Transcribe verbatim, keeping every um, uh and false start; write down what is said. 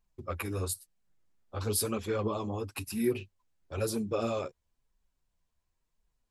يبقى كده يا اسطى. اخر سنه فيها بقى مواد كتير، فلازم بقى